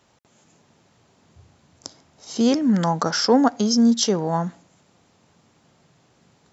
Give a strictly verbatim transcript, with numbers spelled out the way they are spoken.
фильм много шума из ничего